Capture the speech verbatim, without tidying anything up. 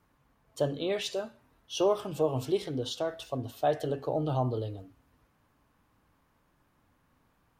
Ten eerste, zorgen voor een vliegende start van de feitelijke onderhandelingen.